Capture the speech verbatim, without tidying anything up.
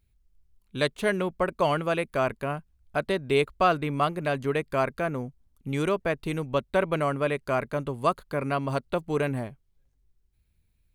ਲੱਛਣ ਨੂੰ ਭੜਕਾਉਣ ਵਾਲੇ ਕਾਰਕਾਂ ਅਤੇ ਦੇਖਭਾਲ ਦੀ ਮੰਗ ਨਾਲ ਜੁੜੇ ਕਾਰਕਾਂ ਨੂੰ ਨਿਊਰੋਪੈਥੀ ਨੂੰ ਬਦਤਰ ਬਣਾਉਣ ਵਾਲੇ ਕਾਰਕਾਂ ਤੋਂ ਵੱਖ ਕਰਨਾ ਮਹੱਤਵਪੂਰਨ ਹੈ।